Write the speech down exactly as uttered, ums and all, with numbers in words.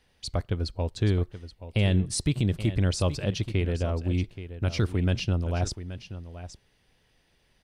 perspective as well too. As well too. And speaking of and keeping ourselves educated, ourselves uh, we educated, not sure uh, if we mentioned on the last sure we mentioned on the last